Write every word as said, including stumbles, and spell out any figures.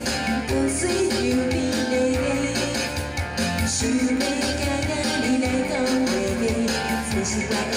是每个的你来到回忆，自己外